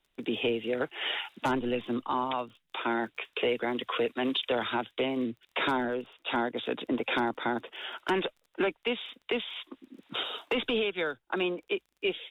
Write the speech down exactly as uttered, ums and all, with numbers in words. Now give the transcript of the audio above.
behaviour, vandalism of park playground equipment. There have been cars targeted in the car park, and like this, this, this behaviour. I mean, it, if